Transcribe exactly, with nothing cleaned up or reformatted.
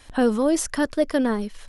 Her voice cut like a knife.